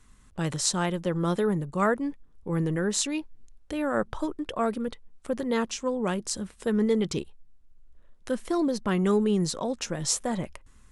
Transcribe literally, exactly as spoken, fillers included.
By the side of their mother in the garden or in the nursery, they are a potent argument for the natural rights of femininity. The film is by no means ultra-aesthetic.